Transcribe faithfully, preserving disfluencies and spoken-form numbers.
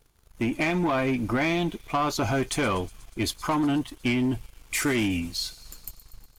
The Amway Grand Plaza Hotel is prominent in trees.